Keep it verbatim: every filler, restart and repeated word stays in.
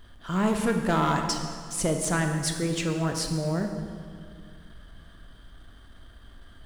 "I forgot," said Simon Screecher once more.